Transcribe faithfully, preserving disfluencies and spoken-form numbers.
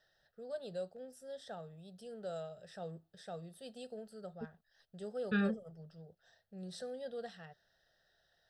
如果你的工资少于一定的少少于最低工资的话，你就会有各种嗯的补助。你生越多的孩